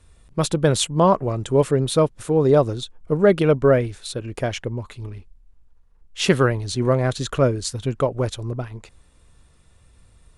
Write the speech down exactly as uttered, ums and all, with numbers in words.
"Must have been a smart one to offer himself before the others. A regular brave," said Lukashka mockingly, shivering as he wrung out his clothes that had got wet on the bank.